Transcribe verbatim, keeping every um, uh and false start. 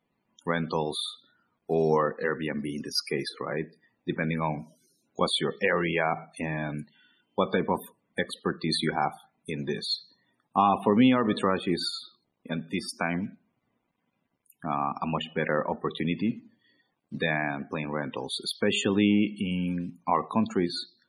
rentals or Airbnb in this case, right? Depending on what's your area and what type of expertise you have in this. Uh, for me, arbitrage is at this time uh, a much better opportunity than plain rentals, especially in our countries